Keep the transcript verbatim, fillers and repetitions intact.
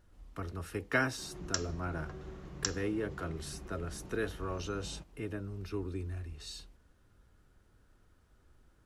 per no fer cas de la mare, que deia que els de les Tres Roses eren uns ordinaris.